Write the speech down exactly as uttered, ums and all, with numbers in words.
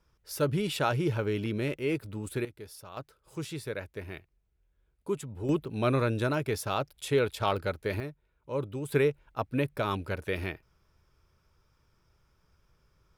سبھی شاہی حویلی میں ایک دوسرے کے ساتھ خوشی سے رہتے ہیں۔ کچھ بھوت منورنجنا کے ساتھ چھیڑ چھاڑ کرتے ہیں اور دوسرے اپنے کام کرتے ہیں۔